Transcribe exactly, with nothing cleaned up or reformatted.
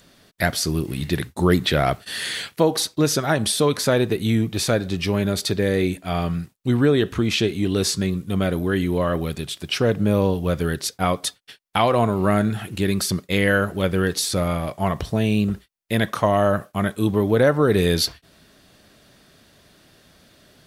Absolutely. You did a great job. Folks, listen, I am so excited that you decided to join us today. Um, we really appreciate you listening, no matter where you are, whether it's the treadmill, whether it's out out on a run, getting some air, whether it's uh, on a plane, in a car, on an Uber, whatever it is.